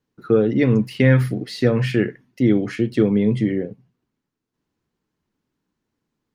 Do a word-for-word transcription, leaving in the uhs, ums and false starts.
可应天府乡试第五十九名举人。